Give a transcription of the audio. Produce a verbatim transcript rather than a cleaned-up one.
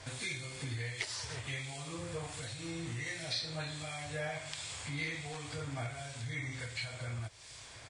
होती होती है कि मोनू तो कहीं ये न समझ में आ जाए कि ये बोलकर महाराज भीड़ इकट्ठा करना